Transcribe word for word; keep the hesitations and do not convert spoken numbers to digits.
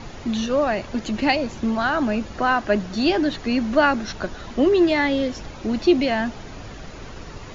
Джой, у тебя есть мама и папа, дедушка и бабушка. У меня есть, у тебя.